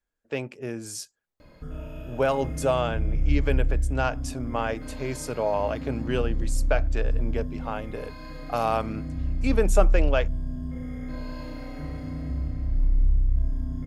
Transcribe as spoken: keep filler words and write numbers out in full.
think is well done, even if it's not to my taste at all. I can really respect it and get behind it. Um, even something like